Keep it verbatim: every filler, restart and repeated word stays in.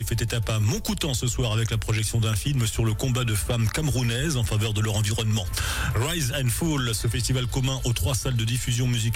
Il fait étape à Montcoutan ce soir avec la projection d'un film sur le combat de femmes camerounaises en faveur de leur environnement. Rise and Fall, ce festival commun aux trois salles de diffusion musicale